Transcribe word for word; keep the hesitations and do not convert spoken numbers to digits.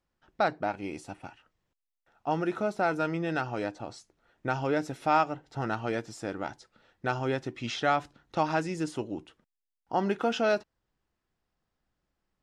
بعد بقیه سفر. آمریکا سرزمین نهایت هاست. نهایت فقر تا نهایت ثروت، نهایت پیشرفت تا حضیض سقوط. آمریکا شاید